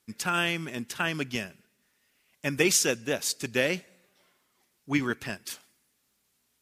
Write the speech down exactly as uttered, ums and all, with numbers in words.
time and time again. And they said this, today, we repent.